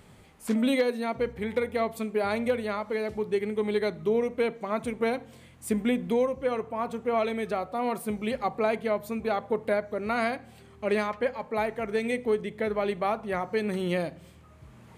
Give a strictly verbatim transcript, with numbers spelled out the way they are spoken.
Simply guys यहाँ पे filter के ऑप्शन पे आएंगे और यहाँ पे आपको देखने को मिलेगा दो रुपये पाँच रुपये। सिंपली दो रुपये और पाँच रुपये वाले में जाता हूँ और सिंपली अप्लाई के ऑप्शन पे आपको टैप करना है और यहाँ पे अप्लाई कर देंगे, कोई दिक्कत वाली बात यहाँ पे नहीं है।